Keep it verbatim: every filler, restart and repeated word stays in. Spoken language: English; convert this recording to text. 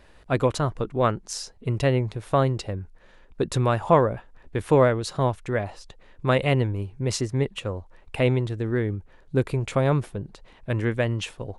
I got up at once, intending to find him, but to my horror, before I was half dressed, my enemy, Missus Mitchell, came into the room, looking triumphant and revengeful.